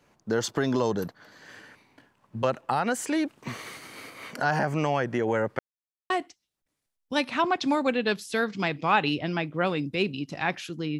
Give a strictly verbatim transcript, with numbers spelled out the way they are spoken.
They're spring-loaded. But honestly, I have no idea where a What? Like, how much more would it have served my body and my growing baby to actually